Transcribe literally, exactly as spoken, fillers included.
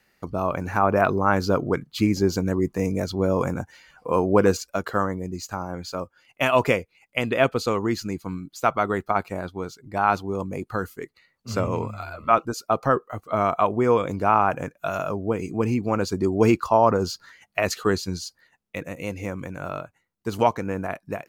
about and how that lines up with Jesus and everything as well, and uh, what is occurring in these times. So, and okay, and the episode recently from Stop by Grace podcast was God's Will Made Perfect. So mm. uh, about this a, per, uh, a will in God and uh, a way what He wanted us to do, what He called us as Christians in, in Him, and uh, just walking in that that